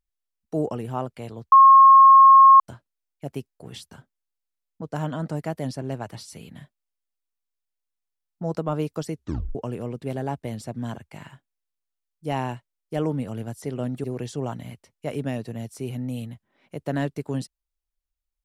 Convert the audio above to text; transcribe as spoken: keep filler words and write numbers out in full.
Puu oli halkeillut ja tikkuista, mutta hän antoi kätensä levätä siinä. Muutama viikko sitten puu oli ollut vielä läpeensä märkää. Jää ja lumi olivat silloin juuri sulaneet ja imeytyneet siihen niin, että näytti kuin